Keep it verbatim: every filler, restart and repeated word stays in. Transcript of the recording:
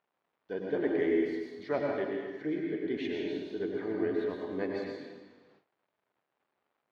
The delegates drafted three petitions to the Congress of Mexico.